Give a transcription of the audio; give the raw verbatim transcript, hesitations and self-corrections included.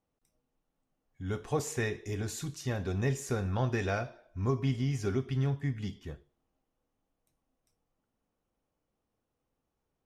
Le procès et le soutien de Nelson Mandela mobilisent l'opinion publique.